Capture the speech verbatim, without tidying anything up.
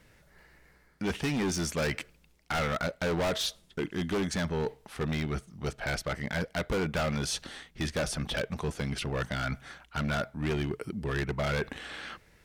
The thing is, is like, I don't know, I, I watched a, a good example for me with, with pass blocking. I, I put it down as he's got some technical things to work on. I'm not really worried about it.